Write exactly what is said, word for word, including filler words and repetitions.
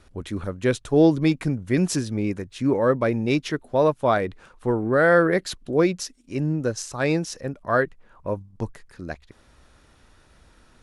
What you have just told me convinces me that you are by nature qualified for rare exploits in the science and art of book collecting.